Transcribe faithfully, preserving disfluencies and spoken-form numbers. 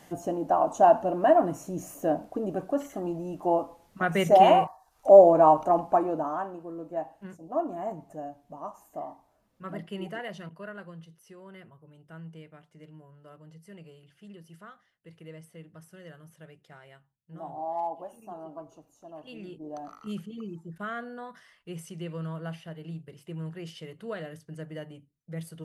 anzianità, cioè per me non esiste, quindi per questo mi dico, Ma se perché? ora, tra un paio d'anni, quello che è, Mm. se no niente, basta. Ma Ma perché in tu- Italia c'è ancora la concezione, ma come in tante parti del mondo, la concezione che il figlio si fa perché deve essere il bastone della nostra vecchiaia. No, No, i questa è figli una si, concezione i figli, orribile. i figli si fanno e si devono lasciare liberi, si devono crescere. Tu hai la responsabilità di, verso tuo